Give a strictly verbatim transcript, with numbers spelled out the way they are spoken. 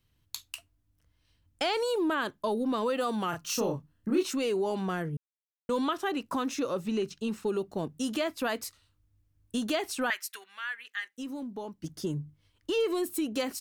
Any man or woman wey don mature reach where e wan marry, no matter the country or village im follow come, e get right e get right to marry and even born pikin. E even still get